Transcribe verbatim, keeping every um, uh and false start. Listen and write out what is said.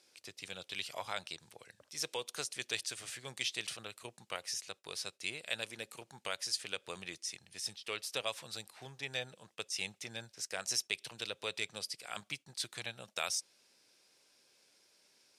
die wir natürlich auch angeben wollen. Dieser Podcast wird euch zur Verfügung gestellt von der Gruppenpraxis Labors Punkt at, einer Wiener Gruppenpraxis für Labormedizin. Wir sind stolz darauf, unseren Kundinnen und Patientinnen das ganze Spektrum der Labordiagnostik anbieten zu können und das